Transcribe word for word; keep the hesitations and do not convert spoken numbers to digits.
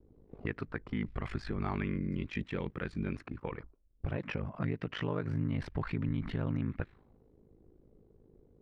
Je to taký profesionálny ničiteľ prezidentských volieb. Prečo? Je to človek s nespochybniteľným...